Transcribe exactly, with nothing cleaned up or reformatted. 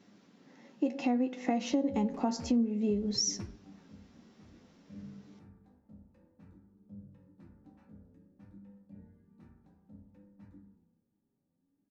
It carried fashion and costume reviews.